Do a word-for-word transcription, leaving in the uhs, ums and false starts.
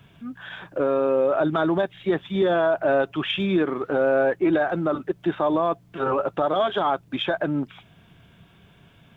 المعلومات السياسية تشير إلى أن الاتصالات تراجعت بشأن